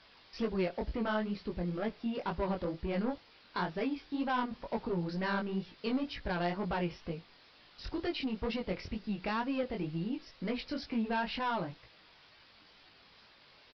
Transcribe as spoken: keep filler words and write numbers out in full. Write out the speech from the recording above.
Slibuje optimální stupeň mletí a bohatou pěnu a zajistí vám v okruhu známých image pravého baristy. Skutečný požitek z pití kávy je tedy víc, než co skrývá šálek.